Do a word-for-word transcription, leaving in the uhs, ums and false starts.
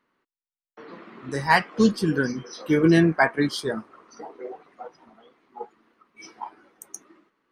They had two children, Kevin and Patricia.